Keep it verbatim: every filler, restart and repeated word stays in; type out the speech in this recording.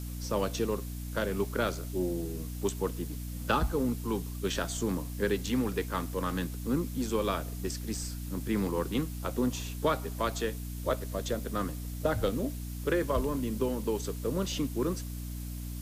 sau a celor care lucrează cu, cu sportivii. Dacă un club își asumă regimul de cantonament în izolare, descris în primul ordin, atunci poate face, poate face antrenament. Dacă nu, reevaluăm din două în două săptămâni și în curând